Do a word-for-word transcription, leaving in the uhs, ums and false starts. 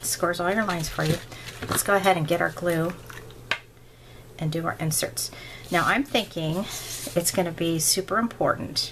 Scores all your lines for you. Let's go ahead and get our glue and do our inserts. Now I'm thinking it's going to be super important